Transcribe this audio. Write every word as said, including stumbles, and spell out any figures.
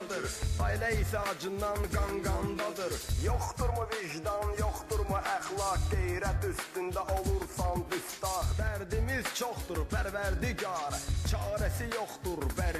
Ailə isə acından qanqandadır. Yoxdurmu vicdan, yoxdurmu əxlaq, qeyrət üstündə olursan düstaq. Dərdimiz çoxdur pərverdigar, çarəsi yoxdur bər